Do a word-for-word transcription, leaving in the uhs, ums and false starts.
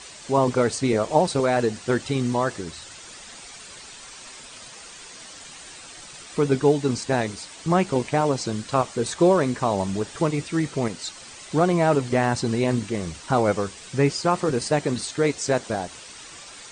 while Garcia also added thirteen markers. For the Golden Stags, Michael Callison topped the scoring column with twenty-three points. Running out of gas in the endgame, however, they suffered a second straight setback.